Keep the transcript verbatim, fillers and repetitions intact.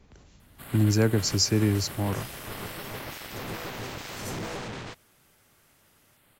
ниндзяго все серии с моро